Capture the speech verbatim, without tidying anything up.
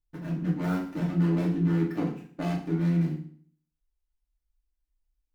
And Nebraska under legendary coach Bob Devaney.